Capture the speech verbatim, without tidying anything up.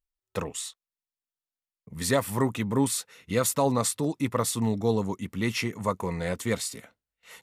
Трус. Взяв в руки брус, я встал на стул и просунул голову и плечи в оконное отверстие.